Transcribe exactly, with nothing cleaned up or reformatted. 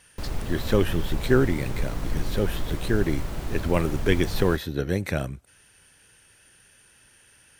your Social Security income, because Social Security is one of the biggest sources of income